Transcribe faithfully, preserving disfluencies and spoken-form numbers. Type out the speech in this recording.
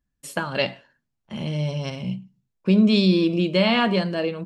stare. Eh, quindi l'idea di andare in un